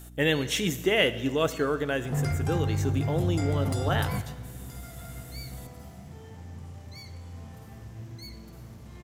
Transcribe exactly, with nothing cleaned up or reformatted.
And then when she's dead, you lost your organizing sensibility, so the only one left